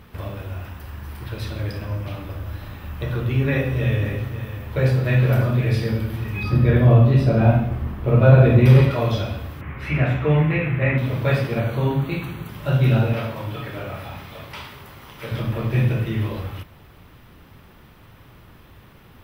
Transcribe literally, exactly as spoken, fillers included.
della situazione che stiamo parlando. Ecco, dire eh, questo dentro i racconti che sentiremo oggi sarà provare a vedere cosa si nasconde dentro questi racconti al di là del racconto che verrà fatto. Questo è un po' il tentativo